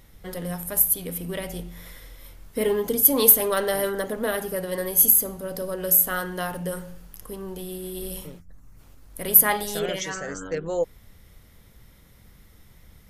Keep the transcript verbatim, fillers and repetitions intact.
le dà fastidio, figurati per un nutrizionista, in quanto è una problematica dove non esiste un protocollo standard, quindi Se no risalire ci a... sareste voi.